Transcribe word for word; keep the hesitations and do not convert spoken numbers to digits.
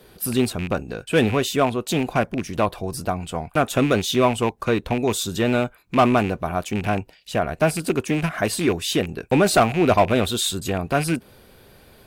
资金成本的，所以你会希望说尽快布局到投资当中。那成本希望说可以通过时间呢，慢慢的把它均摊下来，但是这个均摊还是有限的。我们散户的好朋友是时间啊，但是